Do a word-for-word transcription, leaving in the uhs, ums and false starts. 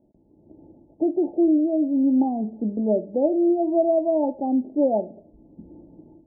Что ты хуйней занимаешься, блядь? Дай мне воровая концерт.